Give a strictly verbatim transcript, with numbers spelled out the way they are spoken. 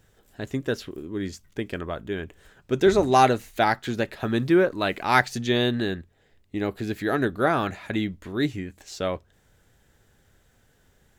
I think that's what he's thinking about doing. But there's a lot of factors that come into it, like oxygen and, you know, because if you're underground, how do you breathe? So